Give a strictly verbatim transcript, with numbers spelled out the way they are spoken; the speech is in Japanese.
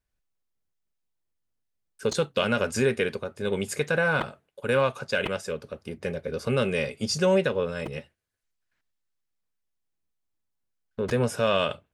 そう、ちょっと穴がずれてるとかっていうのを見つけたら、これは価値ありますよとかって言ってんだけど、そんなのね、一度も見たことないね。そう、でもさ、